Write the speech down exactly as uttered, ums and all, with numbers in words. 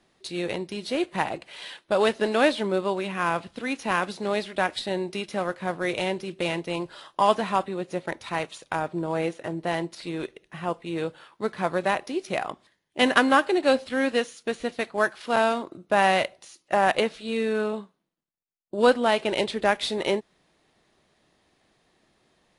you in D J PEG. But with the noise removal, we have three tabs: noise reduction, detail recovery, and debanding, all to help you with different types of noise and then to help you recover that detail. And I'm not going to go through this specific workflow, but uh, if you would like an introduction in